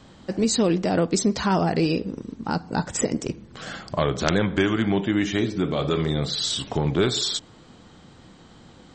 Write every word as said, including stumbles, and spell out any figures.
მის სოლიდარობის მთავარი აქცენტი. არა, ძალიან ბევრი მოტივი შეიძლება ადამიანს ჰქონდეს